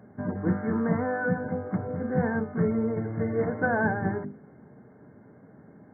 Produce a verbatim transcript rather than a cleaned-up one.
Would you marry me then, please? Yes, I